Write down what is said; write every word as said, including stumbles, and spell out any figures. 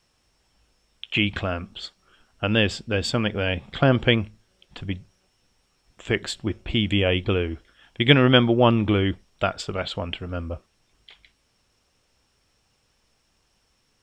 G clamps, and there's there's something there, clamping to be fixed with P V A glue. If you're going to remember one glue, that's the best one to remember.